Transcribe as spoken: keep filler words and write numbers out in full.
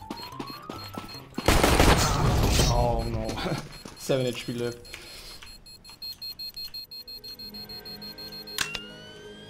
Oh no. seven H P left.